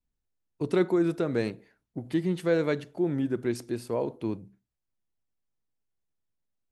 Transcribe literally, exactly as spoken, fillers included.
Outra coisa também, o que que a gente vai levar de comida para esse pessoal todo?